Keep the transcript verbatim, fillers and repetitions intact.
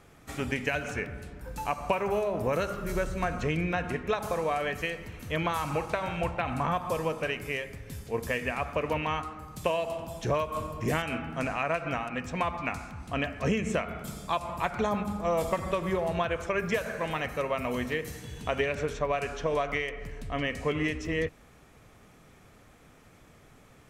સુધી ચાલશે। આ પર્વ વરસ દિવસમાં જૈનના જેટલા પર્વ આવે છે એમાં મોટામાં મોટા મહાપર્વ તરીકે ઓળખાય છે। આ પર્વમાં તપ, જપ, ધ્યાન અને આરાધના અને ક્ષમાપના અને અહિંસા આ આટલા કર્તવ્યો અમારે ફરજિયાત પ્રમાણે કરવાના હોય છે। આ દેરાસર સવારે છ વાગે અમે ખોલીએ છીએ।